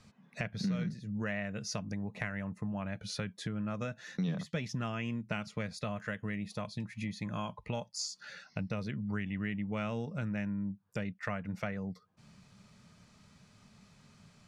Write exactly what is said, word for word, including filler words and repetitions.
episodes. Mm. It's rare that something will carry on from one episode to another. Yeah. Deep Space Nine, that's where Star Trek really starts introducing arc plots and does it really, really well. And then they tried and failed.